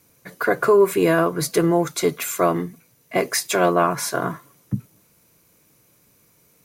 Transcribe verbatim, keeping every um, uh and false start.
Cracovia was demoted from Ekstraklasa.